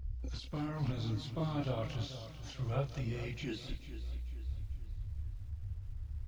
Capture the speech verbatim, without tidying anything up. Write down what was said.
The Spiral has inspired artists throughout the ages.